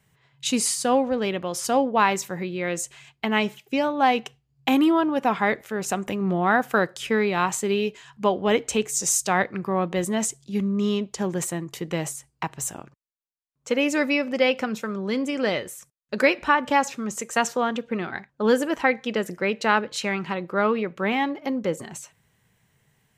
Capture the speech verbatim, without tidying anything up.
She's so relatable, so wise for her years, and I feel like anyone with a heart for something more, for a curiosity about what it takes to start and grow a business, you need to listen to this episode. Today's review of the day comes from Lindsay Liz, a great podcast from a successful entrepreneur. Elizabeth Hartke does a great job at sharing how to grow your brand and business.